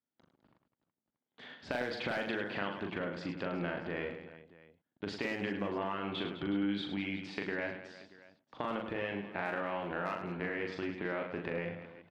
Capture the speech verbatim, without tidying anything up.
Cyrus tried to recount the drugs he'd done that day. The standard melange of booze, weed, cigarettes, Klonopin, Adderall, Neurontin variously throughout the day.